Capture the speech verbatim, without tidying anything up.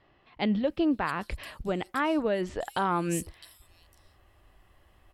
And looking back, when I was um,